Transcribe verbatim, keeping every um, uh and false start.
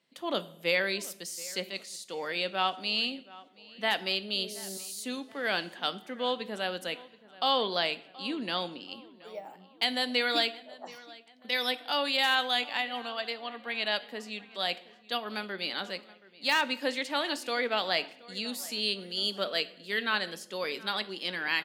told a very specific story about me that made me super uncomfortable because I was like, oh, like, you know me. Yeah. And then they were like, they were like, oh, yeah, like, I don't know, I didn't want to bring it up because you, like, don't remember me. And I was like, yeah, because you're telling a story about, like, you seeing me, but, like, you're not in the story. It's not like we interact.